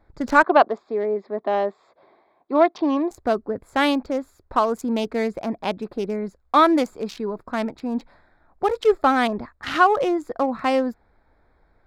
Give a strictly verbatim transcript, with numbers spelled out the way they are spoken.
To talk about the series with us, your team spoke with scientists, policymakers, and educators on this issue of climate change. What did you find? How is Ohio's